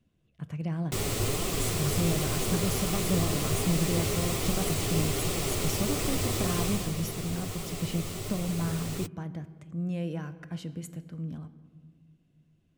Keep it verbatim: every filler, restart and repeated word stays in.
a tak dále. Svazuje vás nebo se bavila o vás někdy jako třeba začínající spisovatelka právě, to byste měla pocit, že to má vypadat nějak a že byste to měla